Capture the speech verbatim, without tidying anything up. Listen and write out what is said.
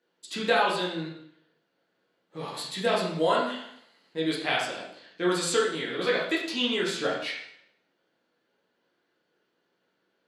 two thousand, oh, was it two thousand one? Maybe it was past that. There was a certain year. There was like a fifteen year stretch